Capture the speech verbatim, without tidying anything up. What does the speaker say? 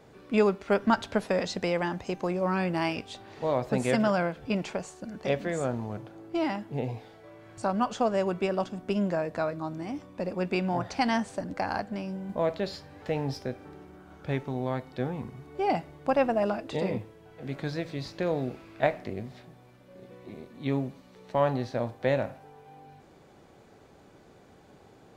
You would pr much prefer to be around people your own age, well, I think with similar every, interests and things. Everyone would. Yeah. Yeah. So I'm not sure there would be a lot of bingo going on there, but it would be more tennis and gardening. Or just things that people like doing. Yeah, whatever they like to yeah. do. Because if you're still active, you'll find yourself better.